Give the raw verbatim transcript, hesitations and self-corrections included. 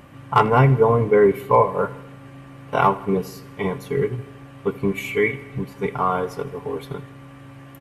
"I'm not going very far," the alchemist answered, looking straight into the eyes of the horseman.